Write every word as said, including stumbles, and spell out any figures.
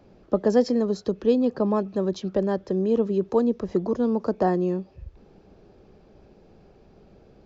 показательные выступления командного чемпионата мира в японии по фигурному катанию